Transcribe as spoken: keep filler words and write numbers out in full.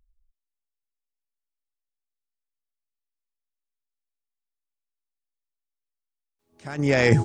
Kanye